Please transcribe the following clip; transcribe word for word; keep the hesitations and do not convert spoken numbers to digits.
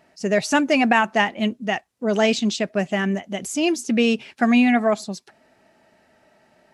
So there's something about that in that relationship with them that, that seems to be, from a universal